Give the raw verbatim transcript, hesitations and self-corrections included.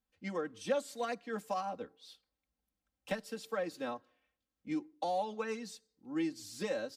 You are just like your fathers. Catch this phrase now. You always resist